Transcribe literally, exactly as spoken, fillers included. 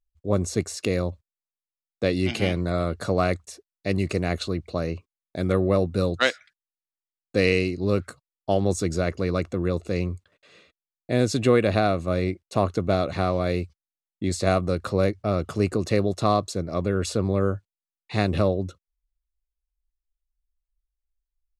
one sixth scale that you mm-hmm. can uh, collect and you can actually play. And they're well built. Right. They look almost exactly like the real thing. And it's a joy to have. I talked about how I used to have the collect, uh, Coleco tabletops and other similar handheld